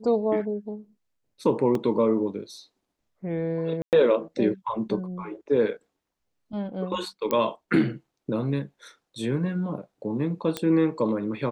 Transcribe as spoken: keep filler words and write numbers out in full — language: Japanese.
トガル語。そう、ポルトガル語です。へペーラっていう監督がいて、うんうん、この人が何年、じゅうねんまえ、ごねんかじゅうねんかまえにひゃっ